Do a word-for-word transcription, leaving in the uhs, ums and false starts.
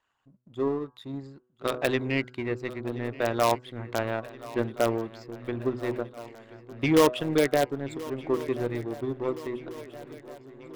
जो चीज़ अ, एलिमिनेट की जैसे कि तूने पहला ऑप्शन हटाया जनता वोट से, बिल्कुल सही था। डी ऑप्शन भी हटाया तूने सुप्रीम कोर्ट के ज़रिए, वो भी बहुत सही था।